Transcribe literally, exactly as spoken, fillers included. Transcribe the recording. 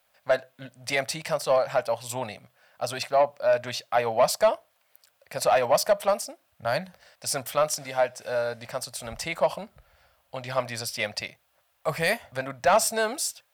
weil D M T kannst du halt auch so nehmen. Also ich glaube, äh, durch Ayahuasca, kennst du Ayahuasca-Pflanzen? Nein. Das sind Pflanzen, die halt, äh, die kannst du zu einem Tee kochen und die haben dieses D M T. Okay. Wenn du das nimmst